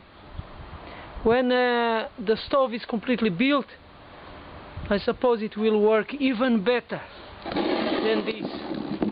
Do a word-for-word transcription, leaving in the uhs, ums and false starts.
When uh, the stove is completely built, I suppose it will work even better than this.